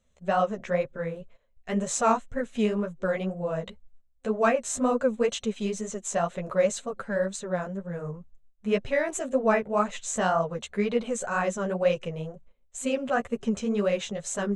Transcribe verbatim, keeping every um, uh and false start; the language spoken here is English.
velvet drapery, and the soft perfume of burning wood, the white smoke of which diffuses itself in graceful curves around the room. The appearance of the whitewashed cell which greeted his eyes on awakening seemed like the continuation of some